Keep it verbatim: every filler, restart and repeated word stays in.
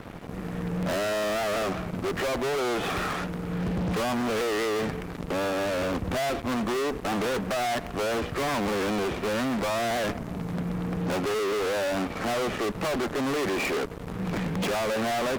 Uh, the trouble is from the uh, Passman group, and they're backed very strongly in this thing by uh, the uh, House Republican leadership. Charlie Halleck